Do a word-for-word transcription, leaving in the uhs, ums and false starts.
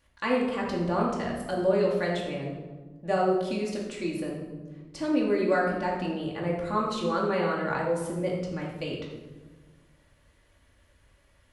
I am Captain Dantes, a loyal Frenchman, thou accused of treason. Tell me where you are conducting me, and I promise you on my honor I will submit to my fate.